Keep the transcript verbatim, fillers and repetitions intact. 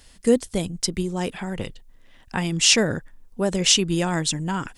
Good thing to be light-hearted, I am sure, whether she be ours or not.